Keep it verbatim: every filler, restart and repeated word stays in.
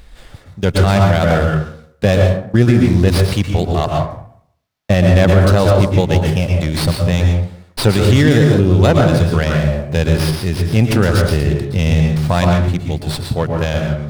the time rather, that really lifts people up and never tells people they can't do something. So to hear that Lululemon is a brand that is, is interested in finding people to support them